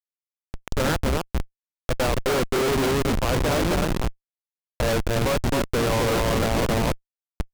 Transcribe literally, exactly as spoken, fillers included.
about their ability to fight guys, and what they are all out on.